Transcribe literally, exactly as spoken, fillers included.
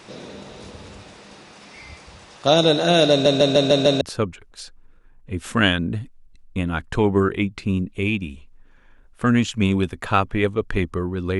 Subjects. A friend in October eighteen eighty furnished me with a copy of a paper related